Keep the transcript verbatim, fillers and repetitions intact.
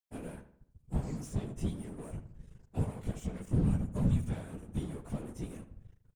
Inse i tio år. Och då kanske det får ungefär biokvalitet.